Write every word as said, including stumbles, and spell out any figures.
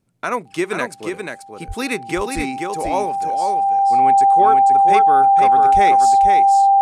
I don't give an I don't expletive. Give an expletive. He pleaded guilty, he pleaded guilty to all of this. To all of this. When we went to court, when we went to the, court, paper the paper covered the case. Covered the case.